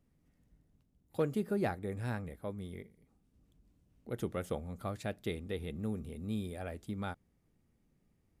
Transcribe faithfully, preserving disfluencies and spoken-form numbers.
คนที่เขาอยากเดินห้างเนี่ยเขามีวัตถุประสงค์ของเขาชัดเจนได้เห็นนู่นเห็นนี่อะไรที่มาก